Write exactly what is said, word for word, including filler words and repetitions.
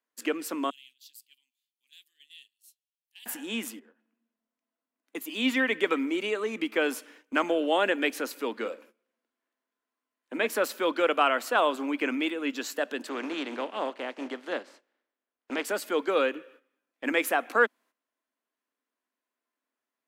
Let's give them some money. Let's just give them whatever it is. That's easier. It's easier to give immediately because, number one, it makes us feel good. It makes us feel good about ourselves when we can immediately just step into a need and go, oh, okay, I can give this. It makes us feel good, and it makes that person